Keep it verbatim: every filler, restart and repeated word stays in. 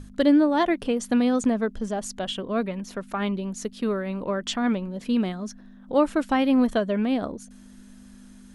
But in the latter case, the males never possess special organs for finding, securing, or charming the females, or for fighting with other males.